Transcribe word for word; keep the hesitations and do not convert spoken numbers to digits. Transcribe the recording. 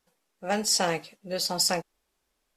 vingt-cinq, deux cent cinquante.